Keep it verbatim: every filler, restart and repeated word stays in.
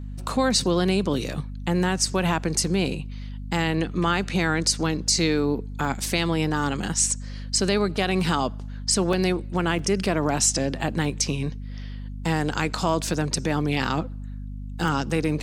of course, will enable you. And that's what happened to me. And my parents went to uh, Family Anonymous. So they were getting help. So when they when I did get arrested at nineteen and I called for them to bail me out, uh, they didn't